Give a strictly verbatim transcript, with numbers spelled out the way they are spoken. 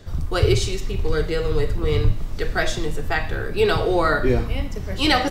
what issues people are dealing with when depression is a factor, you know, or yeah. and depression. You know.